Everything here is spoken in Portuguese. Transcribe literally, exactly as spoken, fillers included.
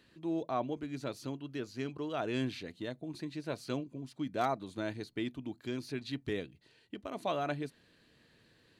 A mobilização do Dezembro Laranja, que é a conscientização com os cuidados, né, a respeito do câncer de pele. E para falar a respeito